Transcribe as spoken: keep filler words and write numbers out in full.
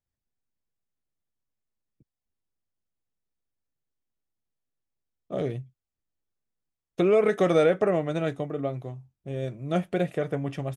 Ok. Solo lo recordaré para el momento en el que compre el banco. Eh, no esperes quedarte mucho más